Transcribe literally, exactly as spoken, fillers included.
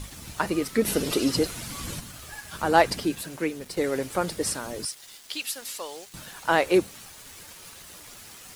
I think it's good for them to eat it. I like to keep some green material in front of the sows. Keeps them full. Uh, it